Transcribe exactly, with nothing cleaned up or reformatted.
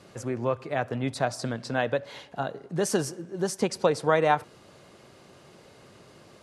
as we look at the New Testament tonight. But uh, this is this takes place right after